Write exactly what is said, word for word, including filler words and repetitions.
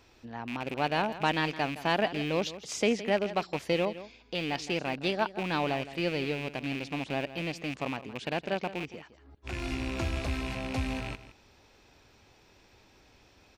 La madrugada van a alcanzar los seis grados bajo cero en la sierra. Llega una ola de frío, de ello también les vamos a hablar en este informativo. Será tras la publicidad.